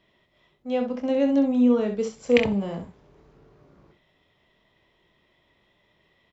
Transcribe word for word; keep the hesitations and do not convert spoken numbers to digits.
необыкновенно милая бесценная